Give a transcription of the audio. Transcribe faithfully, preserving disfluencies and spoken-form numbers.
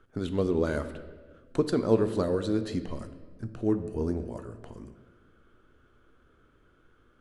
And his mother laughed, put some elderflowers in a teapot, and poured boiling water upon them.